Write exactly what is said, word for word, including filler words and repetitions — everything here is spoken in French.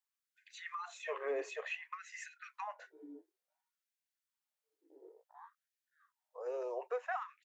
Tu vas sur, euh, sur Shiba si ça te tente. Euh, on peut faire.